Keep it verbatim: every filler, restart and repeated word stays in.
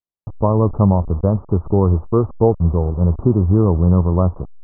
Barlow come off the bench to score his first Bolton goal in a two to zero win over Leicester.